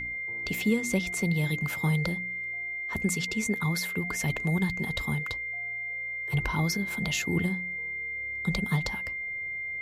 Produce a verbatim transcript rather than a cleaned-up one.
Die vier sechzehnjährigen Freunde hatten sich diesen Ausflug seit Monaten erträumt. Eine Pause von der Schule und dem Alltag.